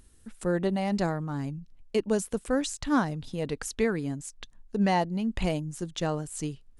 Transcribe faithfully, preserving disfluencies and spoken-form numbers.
Ferdinand Armine. It was the first time he had experienced the maddening pangs of jealousy.